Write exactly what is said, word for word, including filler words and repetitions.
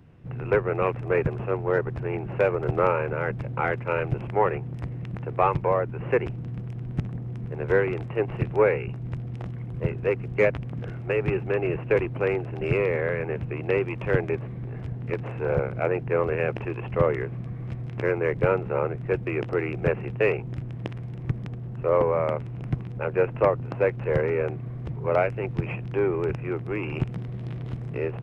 deliver an ultimatum somewhere between seven and nine our, our time this morning to bombard the city in a very intensive way. They, they could get maybe as many as thirty planes in the air, and if the Navy turned its, its uh, I think they only have two destroyers, turn their guns on, it could be a pretty messy thing. So uh, I've just talked to the Secretary, and what I think we should do, if you agree, is